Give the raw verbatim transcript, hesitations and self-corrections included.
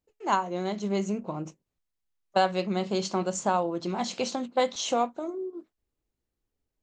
veterinário, né, de vez em quando, para ver como é a questão da saúde. Mas questão de pet shop, eu não